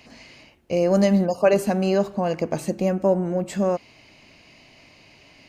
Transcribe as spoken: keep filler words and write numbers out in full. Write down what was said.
Eh, uno de mis mejores amigos con el que pasé tiempo mucho